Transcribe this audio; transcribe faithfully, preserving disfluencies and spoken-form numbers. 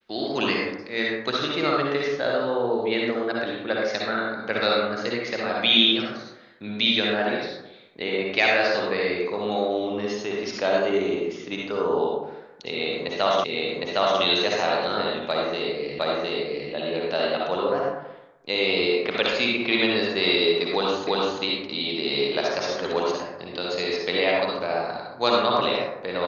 Hule, eh, pues últimamente he estado viendo una película que se llama, perdón, una serie que se llama Billions, Billonarios, eh, que habla sobre cómo un este, fiscal de distrito eh, en Estados, eh, en Estados Unidos, ya sabes, ¿no? En el país de, el país de la libertad y la pólvora, eh, que persigue crímenes de, de Wall, Wall Street y de las casas de bolsa. Entonces pelea contra, bueno, no pelea, pero